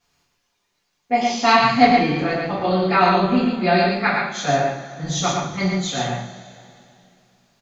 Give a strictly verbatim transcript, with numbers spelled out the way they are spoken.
Bellach hefyd roedd pobl yn galw heibio'i cartref yn siop pentref.